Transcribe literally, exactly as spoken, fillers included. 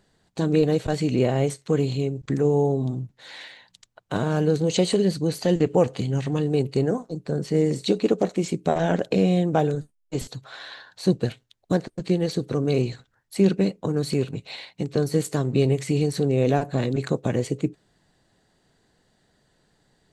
También hay facilidades, por ejemplo, a los muchachos les gusta el deporte normalmente, ¿no? Entonces, yo quiero participar en baloncesto. Súper. ¿Cuánto tiene su promedio? ¿Sirve o no sirve? Entonces, también exigen su nivel académico para ese tipo